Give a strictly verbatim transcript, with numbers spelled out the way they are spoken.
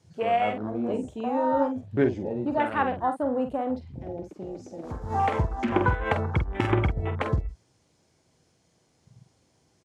again. Thank you. Visual. You guys have an awesome weekend, and we'll see you soon.